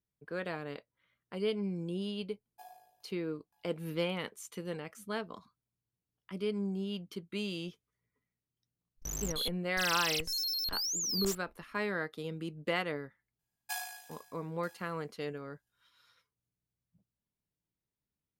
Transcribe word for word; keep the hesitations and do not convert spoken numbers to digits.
good at it. I didn't need to advance to the next level. I didn't need to be, you know, in their eyes, uh, move up the hierarchy and be better or, or more talented or